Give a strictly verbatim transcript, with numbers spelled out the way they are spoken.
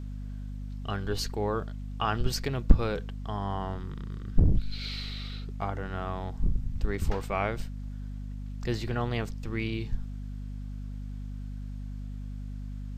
underscore. I'm just gonna put um I don't know, three four five, because you can only have three